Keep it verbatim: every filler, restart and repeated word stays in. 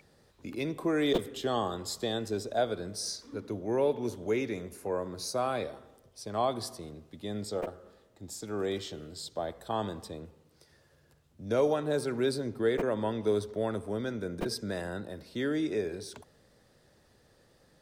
The inquiry of John stands as evidence that the world was waiting for a Messiah. Saint Augustine begins our considerations by commenting, "No one has arisen greater among those born of women than this man, and here he is,